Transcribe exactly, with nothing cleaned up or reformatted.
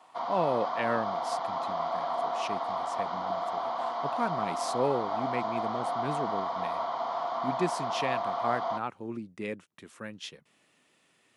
Oh, Aramis, continued Athos, shaking his head mournfully, upon my soul, you make me the most miserable of men. You disenchant a heart not wholly dead to friendship.